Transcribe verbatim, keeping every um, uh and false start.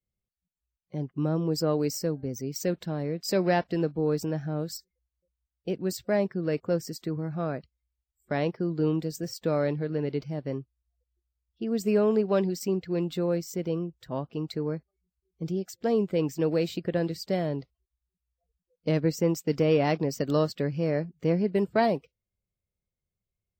And Mum was always so busy, so tired, so wrapped in the boys and the house. It was Frank who lay closest to her heart, Frank who loomed as the star in her limited heaven. He was the only one who seemed to enjoy sitting, talking to her, and he explained things in a way she could understand. Ever since the day Agnes had lost her hair, there had been Frank.